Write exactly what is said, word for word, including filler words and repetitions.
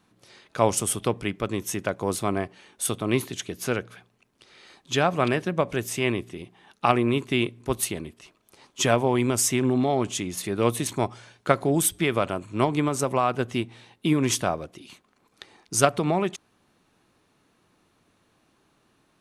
kao što su to pripadnici takozvane sotonističke crkve. Đavla ne treba precijeniti, ali niti podcijeniti. Đavao ima silnu moć i svjedoci smo kako uspijeva nad mnogima zavladati i uništavati ih. Zato moleći